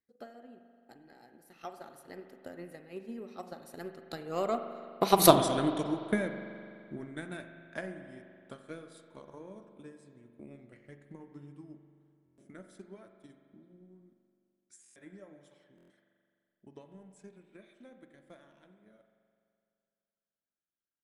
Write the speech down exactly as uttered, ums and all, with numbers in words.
الطيارين، أن أحافظ على سلامة الطيارين زمايلي، وأحافظ على سلامة الطيارة، وأحافظ على سلامة الركاب، وإن أنا أي اتخاذ قرار لازم يكون بحكمة وبهدوء، وفي نفس الوقت يكون سريع وصحيح، وضمان سير الرحلة بكفاءة عالية.